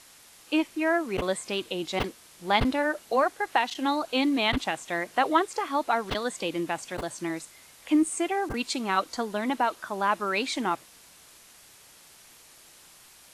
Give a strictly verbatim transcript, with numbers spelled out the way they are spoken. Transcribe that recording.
If you're a real estate agent, lender, or professional in Manchester that wants to help our real estate investor listeners, consider reaching out to learn about collaboration opportunities